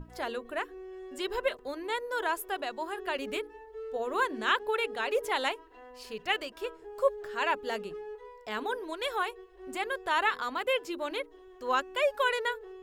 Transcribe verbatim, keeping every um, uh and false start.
চালকরা যেভাবে অন্যান্য রাস্তা ব্যবহারকারীদের পরোয়া না করে গাড়ি চালায় সেটা দেখে খুব খারাপ লাগে। এমন মনে হয় যেন তারা আমাদের জীবনের তোয়াক্কাই করে না।